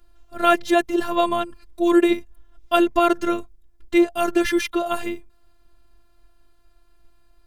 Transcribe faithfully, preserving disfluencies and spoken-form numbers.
राज्यातील हवामान कोरडे, अल्पार्द्र ते अर्धशुष्क आहे.